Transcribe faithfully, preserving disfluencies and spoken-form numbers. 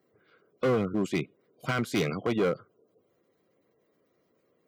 เออดูสิความเสี่ยงเขาก็เยอะ